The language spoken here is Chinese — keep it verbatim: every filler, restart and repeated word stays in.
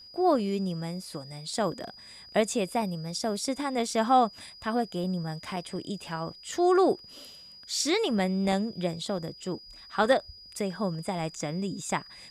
过于你们所能受的，而且在你们受试探的时候，他会给你们开出一条出路，使你们能忍受得住。好的，最后我们再来整理一下